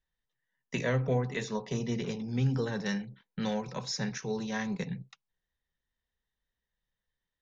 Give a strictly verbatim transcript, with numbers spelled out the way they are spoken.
The airport is located in Mingaladon, north of central Yangon.